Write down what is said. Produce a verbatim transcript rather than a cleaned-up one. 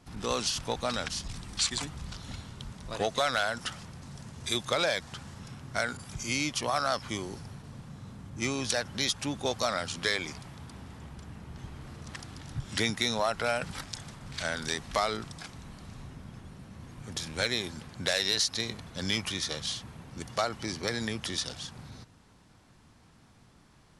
Those coconuts. Excuse me? What coconut you collect, and each one of you use at least two coconuts daily. Drinking water and the pulp, it is very digestive and nutritious. The pulp is very nutritious.